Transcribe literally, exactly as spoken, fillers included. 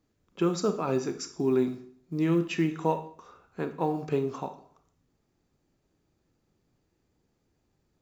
Joseph Isaac Schooling, Neo Chwee Kok and Ong Peng Hock